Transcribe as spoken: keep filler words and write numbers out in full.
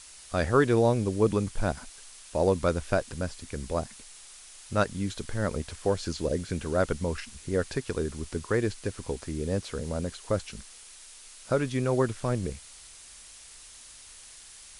I hurried along the woodland path, followed by the fat domestic in black. Not used apparently to force his legs into rapid motion, he articulated with the greatest difficulty in answering my next question. "How did you know where to find me?"